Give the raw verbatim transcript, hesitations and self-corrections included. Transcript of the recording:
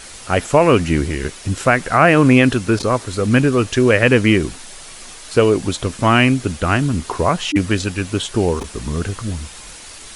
I followed you here. In fact, I only entered this office a minute or two ahead of you. So it was to find the diamond cross you visited the store of the murdered woman.